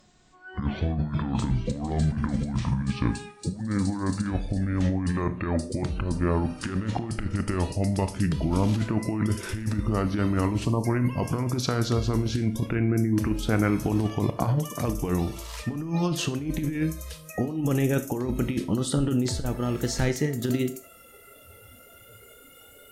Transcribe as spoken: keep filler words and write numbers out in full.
কোনে গৰাকী অসমীয়া মহিলা তেওঁ ক'ত থাকে আৰু কেনেকৈ তেখেতে অসমবাসীক গৌৰৱান্বিত কৰিলে সেই বিষয়ে আজি আমি আলোচনা কৰিম আপোনালোকে চাই আছে আছামিজ ইনফোটেইনমেন্ট ইউটিউব চেনেল বন্ধুসকল আহক আগবাঢ়ো বন্ধুসকল সোনি টিভিৰ কোন বনেগা কৰপতি অনুষ্ঠানটো নিশ্চয় আপোনালোকে চাইছে যদি